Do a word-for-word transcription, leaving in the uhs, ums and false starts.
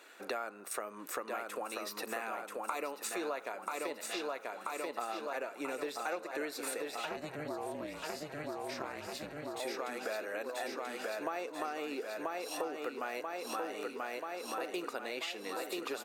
done from from done my twenties to now. I don't feel like I'm. I don't feel like I'm. I don't feel like you know. There's. I don't think there is a finish. I think we're always trying to do better and and my my my hope and my my my my inclination is to just